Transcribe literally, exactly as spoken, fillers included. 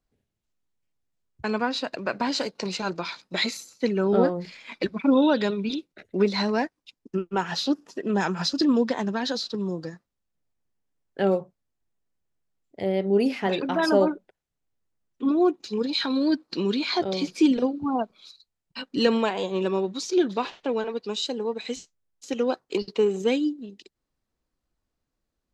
أنا باعشق ب باعشق التمشية على البحر، باحس اللي هو آه. البحر وهو جنبي والهوا مع صوت مع مع صوت الموجة، أنا باعشق صوت الموجة. آه. آآ مُريحة باحب أنا للأعصاب. بر موت، مُريحة موت، مُريحة آه. تحسّي اللي هو لمّا يعني لمّا بابُص للبحر وأنا باتمشى اللي هو باحس اللي هو أنت إزاي